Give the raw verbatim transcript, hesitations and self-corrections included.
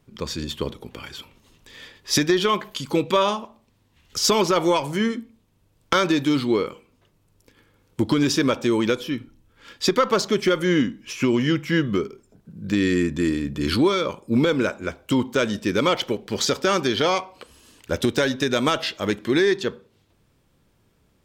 dans ces histoires de comparaison. C'est des gens qui comparent sans avoir vu un des deux joueurs. Vous connaissez ma théorie là-dessus. C'est pas parce que tu as vu sur YouTube des, des, des joueurs, ou même la, la totalité d'un match, pour, pour certains déjà, la totalité d'un match avec Pelé, tu as